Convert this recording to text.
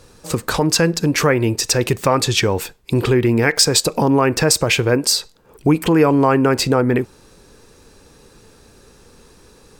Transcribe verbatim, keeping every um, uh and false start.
of content and training to take advantage of, including access to online Test Bash events, weekly online ninety-nine minute